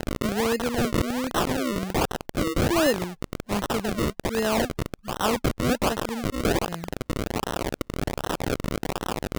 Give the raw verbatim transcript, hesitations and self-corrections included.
avoiding of new change. Slowly, after the withdrawal, the output of intuition.